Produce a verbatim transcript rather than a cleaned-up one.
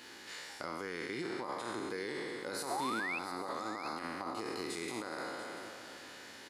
Về hiệu quả trong thực tế, sau khi mà hàng loạt văn bản nhằm hoàn thiện thể chế trong Đảng